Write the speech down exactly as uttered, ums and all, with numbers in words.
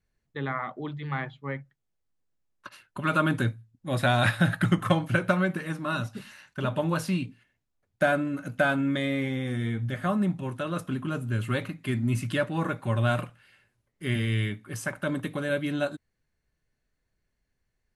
de la última de Shrek. Completamente. O sea, completamente. Es más, te la pongo así. Tan, tan me dejaron de importar las películas de Shrek que ni siquiera puedo recordar eh, exactamente cuál era bien la,